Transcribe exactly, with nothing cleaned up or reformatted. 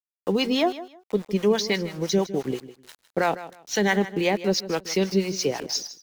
Avui dia continua sent un museu públic, però se n'han ampliat les col·leccions inicials.